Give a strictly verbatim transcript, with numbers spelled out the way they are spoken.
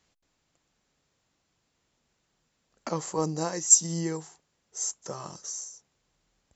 афанасьев стас